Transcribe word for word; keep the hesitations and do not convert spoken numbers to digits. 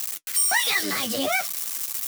I got an idea!